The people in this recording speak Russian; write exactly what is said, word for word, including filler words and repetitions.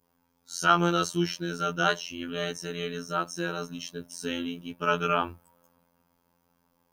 Самой насущной задачей является реализация различных целей и программ.